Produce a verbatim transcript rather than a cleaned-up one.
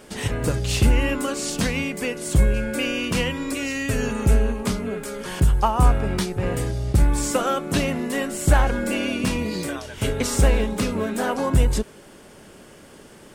The chemistry between me and you, oh baby, something inside of me is saying you and I were meant to.